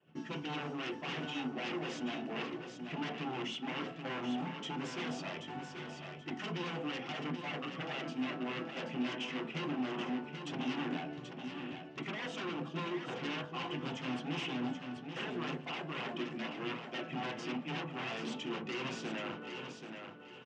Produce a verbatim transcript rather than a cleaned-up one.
It could be over a five G wireless network connecting your smartphone to the cell site. It could be over a hybrid fiber coax network that connects your cable modem to the internet. It could also include coherent optical transmission over a fiber optic network that connects an enterprise to a data center.